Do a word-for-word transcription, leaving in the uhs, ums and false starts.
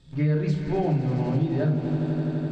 che rispondono idealmente